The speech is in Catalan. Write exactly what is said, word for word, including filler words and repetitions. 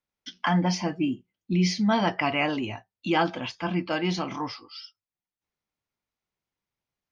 Han de cedir l'istme de Carèlia i altres territoris als russos.